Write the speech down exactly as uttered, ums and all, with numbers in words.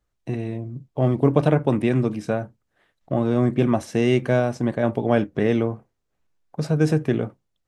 eh, como mi cuerpo está respondiendo quizás, como que veo mi piel más seca, se me cae un poco más el pelo, cosas de ese estilo.